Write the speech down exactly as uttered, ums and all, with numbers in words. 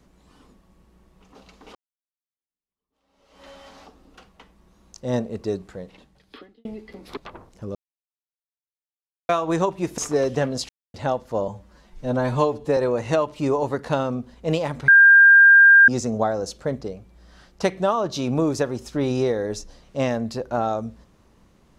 And it did print. Printing Hello. Well, we hope you found the demonstration helpful, and I hope that it will help you overcome any apprehension using wireless printing. Technology moves every three years, and um,